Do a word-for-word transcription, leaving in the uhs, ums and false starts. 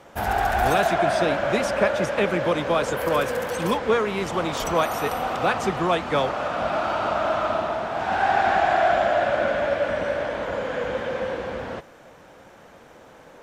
Well, as you can see, this catches everybody by surprise. Look where he is when he strikes it. That's a great goal.